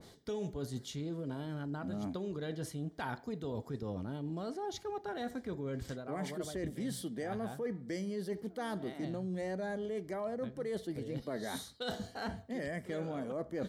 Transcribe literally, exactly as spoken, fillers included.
tão positivo, né? Nada não. de tão grande assim. Tá, cuidou, cuidou, né? Mas eu acho que é uma tarefa que o governo federal... Eu acho que o serviço bem. dela uhum. foi bem executado, é. que não era legal, era o preço que tinha que pagar. É, que era o maior